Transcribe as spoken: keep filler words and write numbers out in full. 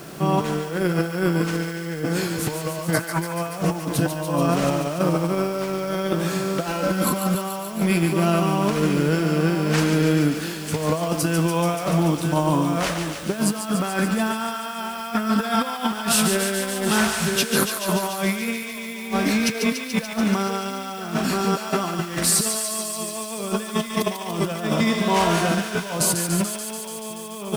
فرات و عمود ما بذار برگرده با مشکش که خوابایی که میگم من بران یک سال دید مادر واسه نو